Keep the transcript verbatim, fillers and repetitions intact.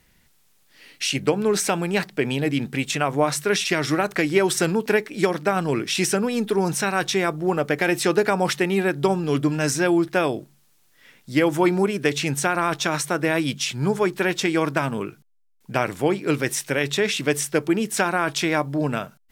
Și Domnul s-a mâniat pe mine din pricina voastră și a jurat că eu să nu trec Iordanul și să nu intru în țara aceea bună pe care ți-o dă ca moștenire Domnul Dumnezeul tău. Eu voi muri deci în țara aceasta de aici, nu voi trece Iordanul, dar voi îl veți trece și veți stăpâni țara aceea bună.